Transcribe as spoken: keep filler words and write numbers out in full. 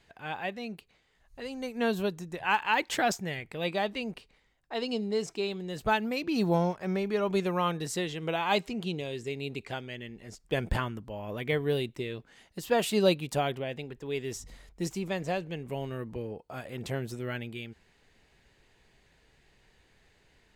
I, I think I think Nick knows what to do. I, I trust Nick. Like I think I think in this game, in this spot, maybe he won't, and maybe it'll be the wrong decision, but I think he knows they need to come in and, and, and pound the ball. Like, I really do. Especially like you talked about, I think with the way this, this defense has been vulnerable uh, in terms of the running game.